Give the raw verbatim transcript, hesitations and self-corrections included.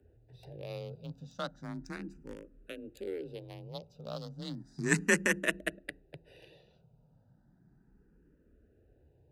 So uh, infrastructure and transport and tourism and lots of other things.